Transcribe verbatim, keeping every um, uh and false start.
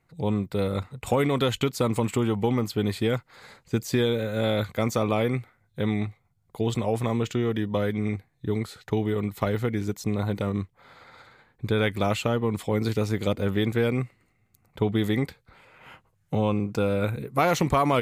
und äh, treuen Unterstützern von Studio Bummens bin ich hier. Sitze hier äh, ganz allein im großen Aufnahmestudio. Die beiden Jungs, Tobi und Pfeife, die sitzen hinterm, hinter der Glasscheibe und freuen sich, dass sie gerade erwähnt werden. Tobi winkt. Und äh, war ja schon ein paar Mal